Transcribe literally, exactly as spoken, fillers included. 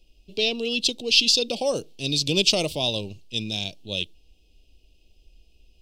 Bam really took what she said to heart and is going to try to follow in that, like,